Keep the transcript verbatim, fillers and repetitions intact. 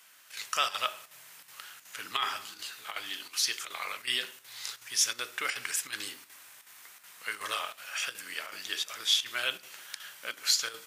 في القاهرة في المعهد العالي للموسيقى العربية في سنة واحد وثمانين، ويرى حذوي على الشمال الأستاذ